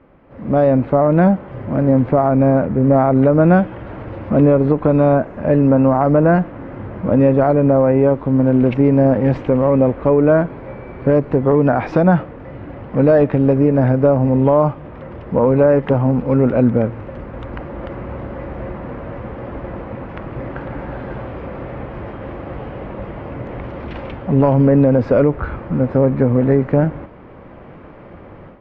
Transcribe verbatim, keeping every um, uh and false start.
ما ينفعنا، وأن ينفعنا بما علمنا، وأن يرزقنا علما وعملا، وأن يجعلنا وإياكم من الذين يستمعون القول فيتبعون أحسنه، أولئك الذين هداهم الله وأولئك هم أولو الألباب. اللهم إنا نسألك ونتوجه إليك